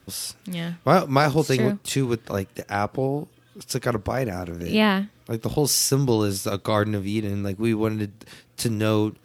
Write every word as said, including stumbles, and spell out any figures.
Yeah. My, my whole it's thing with, too with like the apple, it's like got a bite out of it. Yeah. Like the whole symbol is a Garden of Eden. Like we wanted to know